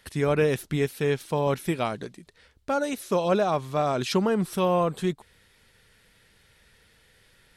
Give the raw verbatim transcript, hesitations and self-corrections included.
اختیار اس بی اس فارسی قرار دادید. برای سوال اول شما امسال توی